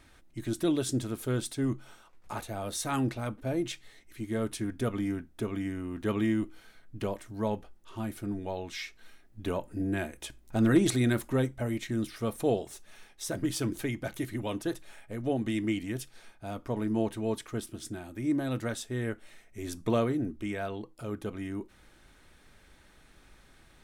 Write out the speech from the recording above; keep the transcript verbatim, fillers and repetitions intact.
You can still listen to the first two at our SoundCloud page if you go to w w w dot rob dash walsh dot net. And there are easily enough Great Perry tunes for a fourth. Send me some feedback if you want it. It won't be immediate, uh, probably more towards Christmas now. The email address here is blowin, B L O W